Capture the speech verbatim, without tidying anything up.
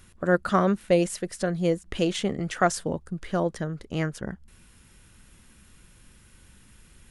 but her calm face fixed on his, patient and trustful, compelled him to answer.